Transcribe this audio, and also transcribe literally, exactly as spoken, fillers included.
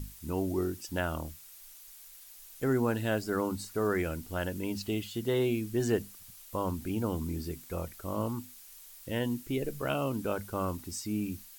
No words now. Everyone has their own story on Planet Mainstage today. Visit bombino music dot com and pieta brown dot com to see